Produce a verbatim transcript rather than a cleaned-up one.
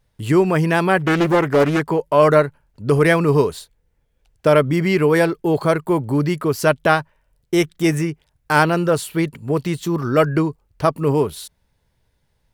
यो महिनामा डेलिभर गरिएको अर्डर दोहोऱ्याउनुहोस् तर बिबी रोयल ओखरको गुदीको सट्टा एक केजी आनन्द स्विट मोतीचुर लड्डू थप्नुहोस्।